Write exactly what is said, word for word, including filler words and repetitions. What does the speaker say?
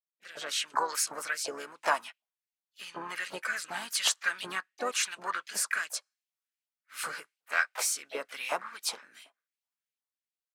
— дрожащим голосом возразила ему Таня. «И наверняка знаете, что меня точно будут искать. Вы так к себе требовательны».